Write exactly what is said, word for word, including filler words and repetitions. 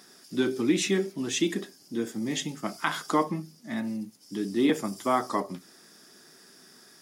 De polysje ûndersiket de fermissing fan acht koppen en de dea fan twa koppen.